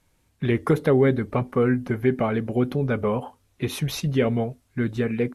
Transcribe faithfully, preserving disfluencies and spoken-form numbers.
Les Costaouët de Paimpol devaient parler breton d'abord, et subsidiairement le dialecte